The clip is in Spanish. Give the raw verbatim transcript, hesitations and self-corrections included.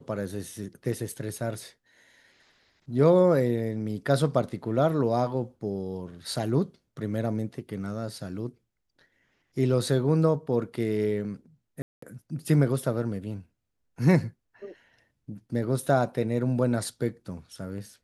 para deses- desestresarse. Yo, eh, en mi caso particular, lo hago por salud, primeramente que nada, salud. Y lo segundo, porque sí me gusta verme bien. Me gusta tener un buen aspecto, ¿sabes?